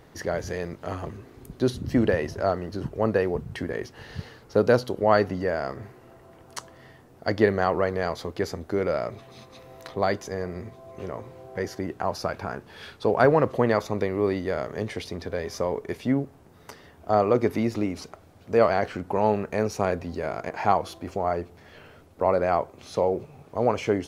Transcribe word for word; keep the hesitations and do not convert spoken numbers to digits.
these guys in um, just a few days. I mean, just one day or two days. So that's why the um, I get them out right now, so get some good uh, lights and, you know, basically outside time. So I want to point out something really uh, interesting today. So if you uh, look at these leaves, they are actually grown inside the uh, house before I brought it out. So I want to show you